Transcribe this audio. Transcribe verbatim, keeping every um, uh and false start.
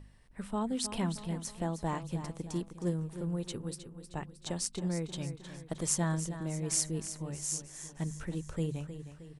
Her father's countenance fell back into the deep gloom from which it was but just emerging at the sound of Mary's sweet voice and pretty pleading.